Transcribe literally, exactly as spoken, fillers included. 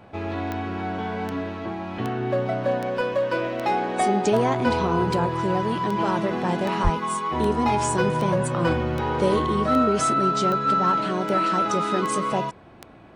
Zendaya and Holland are clearly unbothered by their heights, even if some fans aren't. They even recently joked about how their height difference affects